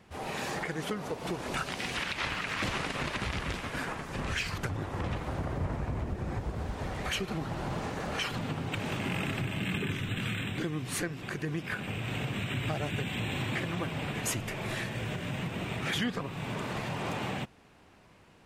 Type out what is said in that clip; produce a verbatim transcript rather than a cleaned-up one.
Risolvo tutta. Aiutami. Ajută-mă. Ajută-mă. Dă-mi un semn cât de mic. Arată că nu mă simt. Ajută-mă.